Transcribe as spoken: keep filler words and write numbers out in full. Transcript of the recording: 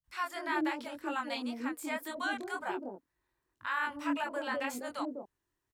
खाजोना दाखिल खालामनायनि खान्थिया जोबोद गोब्राब। आं फाग्ला बोरलांगासिनो दं।